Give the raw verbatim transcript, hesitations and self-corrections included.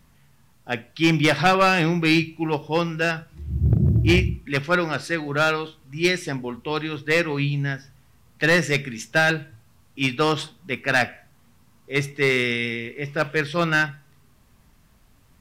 a quien viajaba en un vehículo Honda y le fueron asegurados diez envoltorios de heroínas, tres de cristal y dos de crack. Este, esta persona